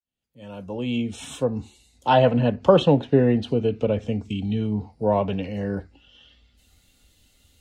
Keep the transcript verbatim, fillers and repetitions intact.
And I believe from, I haven't had personal experience with it, but I think the new Robin Air